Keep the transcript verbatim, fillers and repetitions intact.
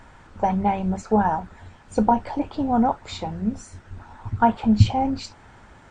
their name as well. So by clicking on options, I can change